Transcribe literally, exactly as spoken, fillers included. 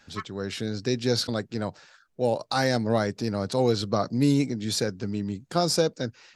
situations. They just like, you know, well, I am right. You know, it's always about me. And you said the me, me concept. And